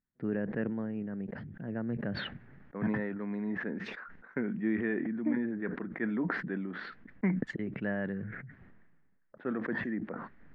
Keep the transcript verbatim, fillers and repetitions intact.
Temperatura termodinámica. Hágame caso. Unidad de luminiscencia. Yo dije iluminiscencia porque lux de luz. Sí, claro. Solo fue chiripa.